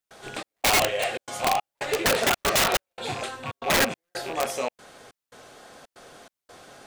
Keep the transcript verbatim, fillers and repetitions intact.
Oh yeah, it's hot. I'm embarrassed for myself.